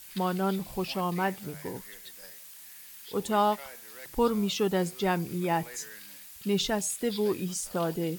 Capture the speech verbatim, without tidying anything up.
مانان خوش آمد می گفت. اتاق پر می شد از جمعیت، نشسته و ایستاده،